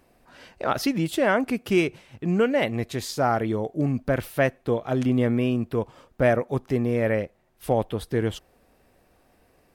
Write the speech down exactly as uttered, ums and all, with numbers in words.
Ma si dice anche che non è necessario un perfetto allineamento per ottenere foto stereoscopiche.